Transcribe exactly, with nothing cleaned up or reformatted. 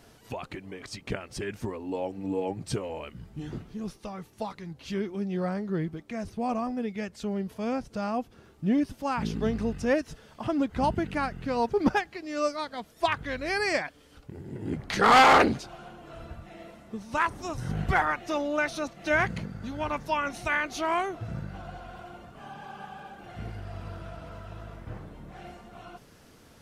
fucking Mexican's head for a long, long time. You, you're so fucking cute when you're angry, but guess what? I'm going to get to him first, Alf. Newsflash, Wrinkle Tits. I'm the copycat killer for making you look like a fucking idiot. You can't! That's the spirit, delicious dick! You want to find Sancho?